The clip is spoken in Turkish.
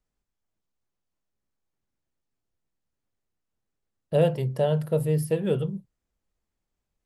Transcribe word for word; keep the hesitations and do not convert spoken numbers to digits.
Evet, internet kafeyi seviyordum.